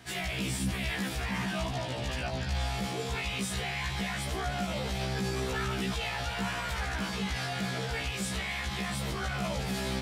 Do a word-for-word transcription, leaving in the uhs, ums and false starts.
They stand battled, we stand as proof, bound together, we stand as proof.